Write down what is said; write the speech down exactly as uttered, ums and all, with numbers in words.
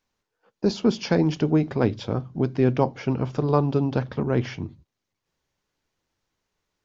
This was changed a week later with the adoption of the London Declaration.